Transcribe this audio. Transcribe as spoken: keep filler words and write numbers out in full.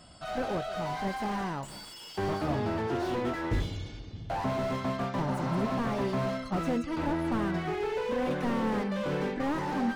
พระโอษฐ์ของพระเจ้าพระคำคือชีวิตต่อจากนี้ไปขอเชิญท่านรับฟังรายการพระคำ